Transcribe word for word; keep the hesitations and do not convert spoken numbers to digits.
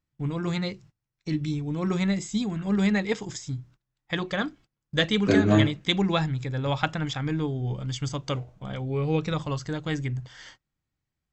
ونقول له هنا البي، ونقول له هنا السي، ونقول له هنا الاف اوف سي. حلو الكلام. ده تيبل كده تمام. يعني تيبل وهمي كده، اللي هو حتى انا مش عامل له، مش مسطره، وهو كده خلاص كده كويس جدا.